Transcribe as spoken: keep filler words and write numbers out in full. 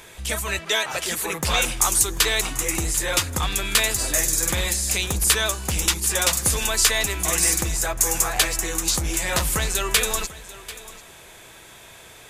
Came from the dirt, I came from the clean. I'm so dirty, dirty as hell. I'm a mess, my life is a mess. Can you tell? Can you tell? Too much enemies. Enemies up on my ass, they wish me hell. Friends are real.